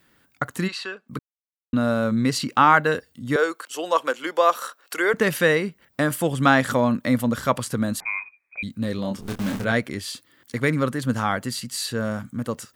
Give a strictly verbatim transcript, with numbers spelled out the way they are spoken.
Actrice, uh, Missie Aarde, Jeuk, Zondag met Lubach, Treur T V en volgens mij gewoon een van de grappigste mensen die Nederland op dit moment rijk is. Ik weet niet wat het is met haar. Het is iets uh, met dat